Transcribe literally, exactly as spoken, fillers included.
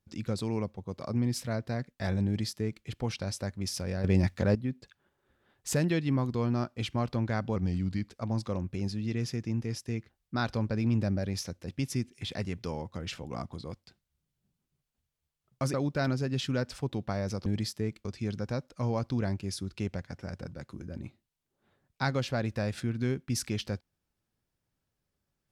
igazolólapokat adminisztrálták, ellenőrizték és postázták vissza a jelvényekkel együtt, Szentgyörgyi Magdolna és Marton Gáborné Judit a mozgalom pénzügyi részét intézték, Márton pedig mindenben részt vett egy picit, és egyéb dolgokkal is foglalkozott. Az után az Egyesület fotópályázaton őrizték, ott hirdetett, ahol a túrán készült képeket lehetett beküldeni. Ágasvári tájfürdő, Piszkéstet